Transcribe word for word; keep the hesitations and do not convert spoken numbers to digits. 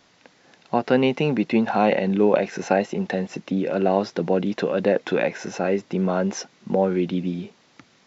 alternating between high and low exercise intensity allows the body to adapt to exercise demands more readily